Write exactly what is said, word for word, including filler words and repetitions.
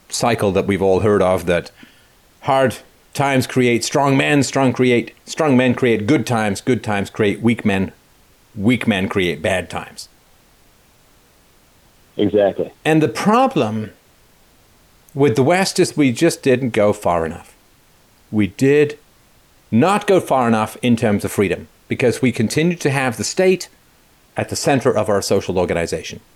cycle that we've all heard of, that hard times create strong men, strong create strong men create good times, good times create weak men, weak men create bad times. Exactly. And the problem with the West is we just didn't go far enough. We did not go far enough in terms of freedom, because we continued to have the state at the center of our social organization.